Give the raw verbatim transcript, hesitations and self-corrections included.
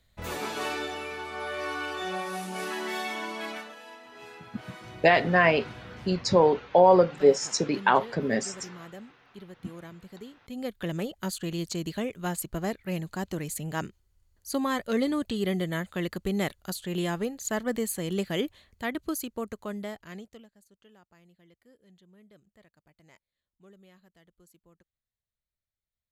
That night, he told all of this to the alchemist. இருபத்தி ஓராம் தேதி திங்கட்கிழமை ஆஸ்திரேலிய செய்திகள் வாசிப்பவர் ரேணுகா துரைசிங்கம். சுமார் எழுநூற்றி இரண்டு நாட்களுக்கு பின்னர் ஆஸ்திரேலியாவின் சர்வதேச எல்லைகள் தடுப்பூசி போட்டுக்கொண்ட அனைத்துலக சுற்றுலா பயணிகளுக்கு இன்று மீண்டும் திறக்கப்பட்டன. முழுமையாக தடுப்பூசி போட்டு